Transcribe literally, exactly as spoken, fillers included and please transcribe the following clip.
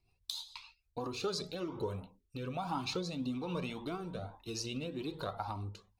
Orushozi Elgon ni rumwe aha nshozi ndaingwa omuri Uganda eziine ebirika aha mutwe.